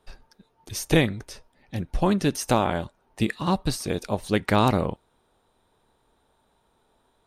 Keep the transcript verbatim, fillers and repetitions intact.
distinct, and pointed style, the opposite of legato.